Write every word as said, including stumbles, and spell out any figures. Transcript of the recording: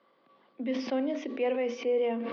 бессонница первая серия